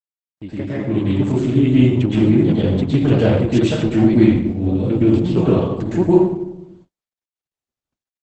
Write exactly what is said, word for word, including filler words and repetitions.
thì các địa phương Philippines chủ yếu nhằm trích ra chính sách chủ quyền của nước Cộng hòa Trung Quốc.